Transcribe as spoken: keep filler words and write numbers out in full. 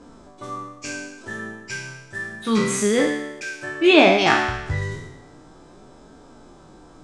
组词：月亮。